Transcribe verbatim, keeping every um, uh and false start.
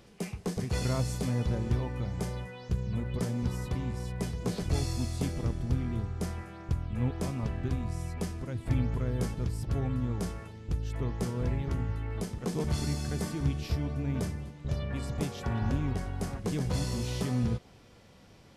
Прекрасное далекое, мы пронеслись, уж полпути проплыли, ну а надысь. Про фильм про это вспомнил, что говорил про тот прекрасивый, чудный, беспечный мир, где в будущем